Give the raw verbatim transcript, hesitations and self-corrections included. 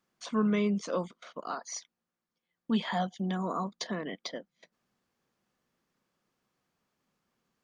remains over for us. We have no alternative.